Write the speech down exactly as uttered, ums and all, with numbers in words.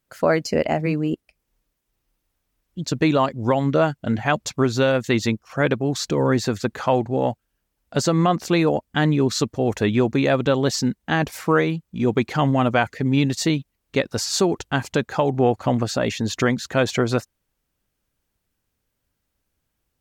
look forward to it every week. To be like Rhonda and help to preserve these incredible stories of the Cold War, as a monthly or annual supporter, you'll be able to listen ad-free, you'll become one of our community, get the sought-after Cold War Conversations Drinks Coaster as a